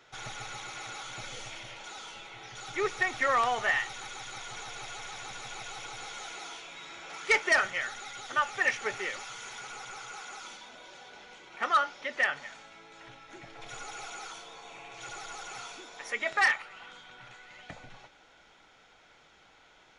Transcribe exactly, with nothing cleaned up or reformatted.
You think you're all that? Get down here! I'm not finished with you! Come on, get down here. I said get back!